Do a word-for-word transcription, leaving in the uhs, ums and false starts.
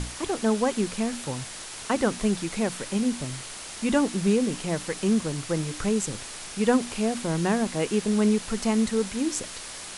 I don't know what you care for. I don't think you care for anything. You don't really care for England when you praise it. You don't care for America even when you pretend to abuse it.